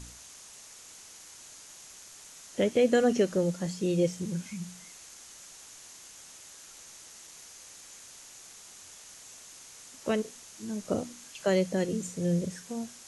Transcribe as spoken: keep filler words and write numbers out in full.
だいたいどの曲も歌詞いいですもんね。他になんか聞かれたりするんですか？